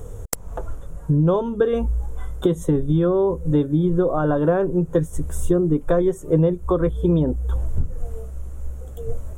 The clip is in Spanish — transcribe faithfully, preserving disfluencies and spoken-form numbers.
nombre que se dio debido a la gran intersección de calles en el corregimiento.